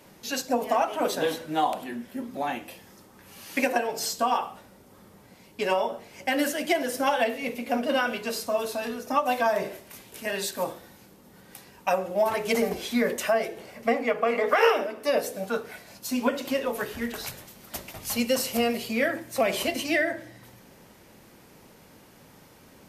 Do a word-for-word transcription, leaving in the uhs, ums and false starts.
There's just no thought process. There's, no, you're, you're blank. Because I don't stop. You know? And it's, again, it's not, if you come to that, me just slow, so it's not like I, you know, just go, I want to get in here tight. Maybe I bite it around like this. And just, see, what you get over here, just see this hand here? So I hit here.